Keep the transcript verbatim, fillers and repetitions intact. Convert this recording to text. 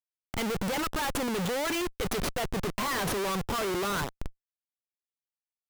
And with Democrats in the majority, it's expected to pass along party lines.